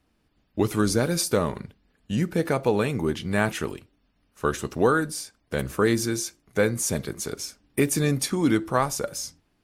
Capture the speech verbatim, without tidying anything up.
With Rosetta Stone, you pick up a language naturally, first with words, then phrases, then sentences. It's an intuitive process.